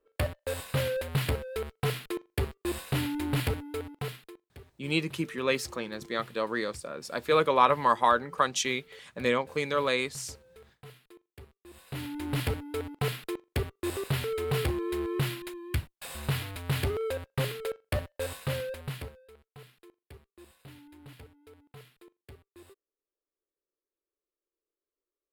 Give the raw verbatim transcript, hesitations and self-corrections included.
You need to keep your lace clean, as Bianca Del Rio says. I feel like a lot of them are hard and crunchy, and they don't clean their lace.